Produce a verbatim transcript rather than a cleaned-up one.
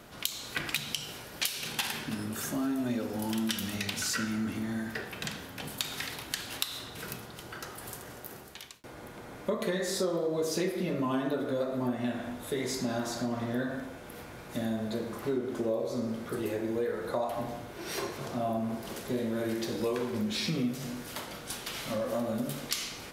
And then finally along the main seam here. Okay, so with safety in mind, I've got my face mask on here and included gloves and a pretty heavy layer of cotton. Um, getting ready to load the machine or oven.